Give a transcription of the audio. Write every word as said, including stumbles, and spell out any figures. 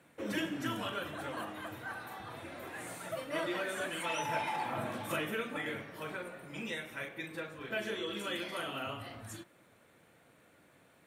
真正划转，你知道吗？明白了，明白了，反应非常快，好像明年还跟江苏。但是有另外一个状元来了。